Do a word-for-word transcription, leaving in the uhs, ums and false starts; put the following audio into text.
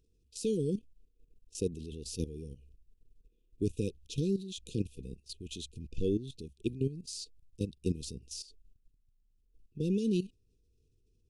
"Sir," said the little Savoyard, with that childish confidence which is composed of ignorance and innocence, "my money."